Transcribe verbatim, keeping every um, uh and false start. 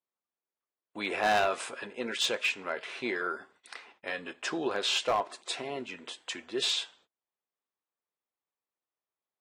we have an intersection right here, and the tool has stopped tangent to this